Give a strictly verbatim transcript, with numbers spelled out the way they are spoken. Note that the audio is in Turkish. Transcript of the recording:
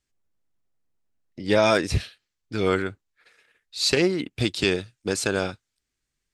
Ya doğru. Şey peki mesela